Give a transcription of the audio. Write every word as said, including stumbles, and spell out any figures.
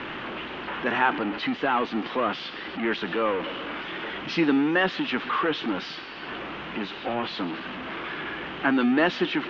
that happened two thousand plus years ago. You see, the message of Christmas is awesome. And the message of